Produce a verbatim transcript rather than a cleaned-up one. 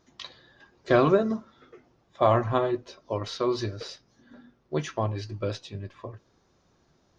Kelvin? Fahrenheit or Celsius? Which one is the best unit for?